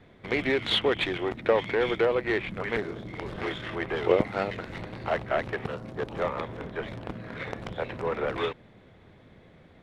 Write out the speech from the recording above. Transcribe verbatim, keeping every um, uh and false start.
Immediate switches. We can talk to every delegation of me. We, we do. Well, I, I, I can uh, get John and just have to go into that room.